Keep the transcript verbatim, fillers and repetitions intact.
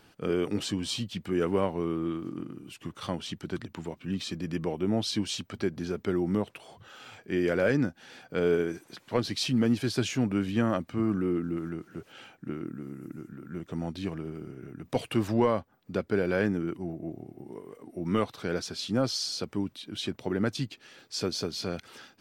Euh, on sait aussi qu'il peut y avoir, euh, ce que craint aussi peut-être les pouvoirs publics, c'est des débordements, c'est aussi peut-être des appels au meurtre et à la haine. Euh, le problème, c'est que si une manifestation devient un peu le, le, le, le, le, le, le, le comment dire, le, le porte-voix d'appel à la haine, au, au, au meurtre et à l'assassinat, ça peut aussi être problématique. Ça, ça, ça,